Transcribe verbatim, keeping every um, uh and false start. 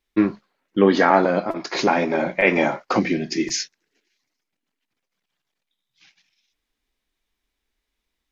Loyale und kleine, enge Communities.